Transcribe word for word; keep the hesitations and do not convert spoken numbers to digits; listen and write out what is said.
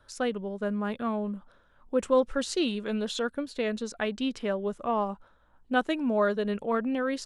excitable than my own, which will perceive in the circumstances I detail with awe nothing more than an ordinary